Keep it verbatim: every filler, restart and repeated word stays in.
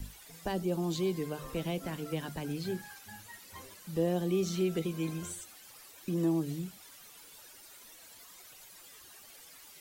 Pas dérangé de voir Perrette arriver à pas léger. Beurre léger, brie délice. Une envie.